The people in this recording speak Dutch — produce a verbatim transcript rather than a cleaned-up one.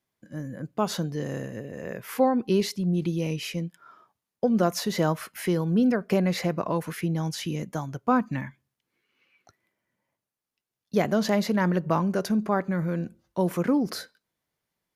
een, een passende vorm is, die mediation, omdat ze zelf veel minder kennis hebben over financiën dan de partner. Ja, dan zijn ze namelijk bang dat hun partner hun overroelt